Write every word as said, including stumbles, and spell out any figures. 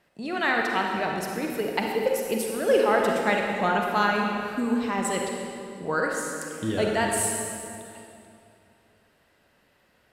You and I were talking about this briefly. I think it's it's really hard to try to quantify who has it worse. Yeah. Like that's